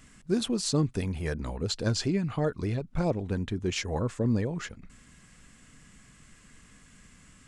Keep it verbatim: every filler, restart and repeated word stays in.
This was something he had noticed as he and Hartley had paddled into the shore from the ocean.